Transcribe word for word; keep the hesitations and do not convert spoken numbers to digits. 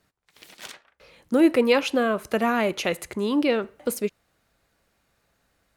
Ну и, конечно, вторая часть книги посвящена